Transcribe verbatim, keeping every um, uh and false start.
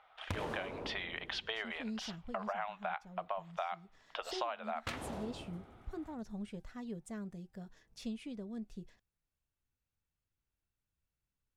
you're going to experience around that, above that, to the side of that. 孩子也许碰到了同学他有这样的一个情绪的问题，